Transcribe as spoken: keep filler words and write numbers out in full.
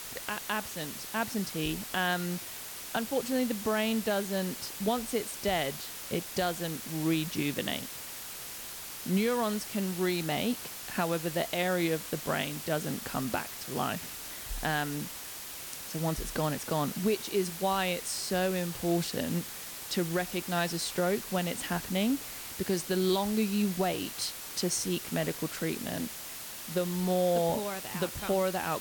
a- absent, absentee. Um, unfortunately, the brain doesn't, once it's dead, it doesn't rejuvenate. Neurons can remake, however, the area of the brain doesn't come back to life. Um, so once it's gone, it's gone, which is why it's so important to recognize a stroke when it's happening, because the longer you wait to seek medical treatment, the more the poorer the, the, poorer the outcome